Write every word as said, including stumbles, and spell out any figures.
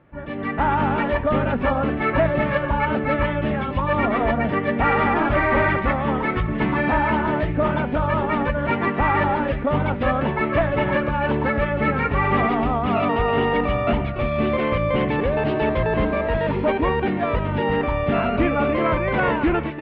Al corazón te llevaste mi amor. Al corazón, al corazón, al corazón te llevaste mi amor. Eso, cumbia. Arriba, arriba, arriba.